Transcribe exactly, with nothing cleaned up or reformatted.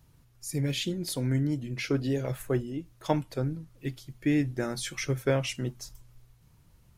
Ces machines sont munies d'une chaudière à foyer Crampton équipée d'un surchauffeur Schmitt.